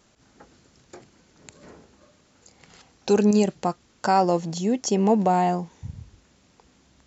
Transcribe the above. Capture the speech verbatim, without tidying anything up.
турнир по call of duty mobile